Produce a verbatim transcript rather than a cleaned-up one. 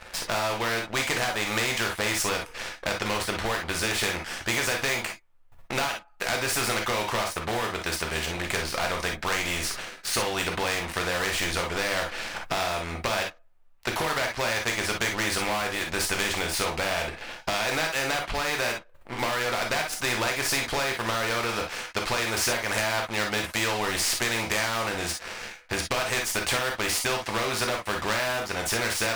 uh, where we could have a major facelift at the most important position, because I think not uh, this isn't a go across the board with this division, because I don't think Brady's solely to blame for their issues over there, um, but the quarterback play, I think, is a big reason why the, this division is so bad. Uh, and that and that play that Mariota, that's the legacy play for Mariota, the, the play in the second half near midfield where he's spinning down and his his butt hits the turf, but he still throws it up for grabs and it's intercepted.